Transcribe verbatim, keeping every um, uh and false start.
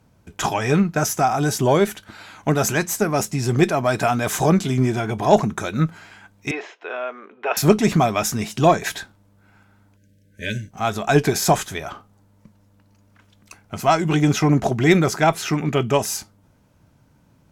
betreuen, dass da alles läuft. Und das Letzte, was diese Mitarbeiter an der Frontlinie da gebrauchen können, ist, ähm, dass wirklich mal was nicht läuft. Ja. Also alte Software. Das war übrigens schon ein Problem, das gab es schon unter DOS.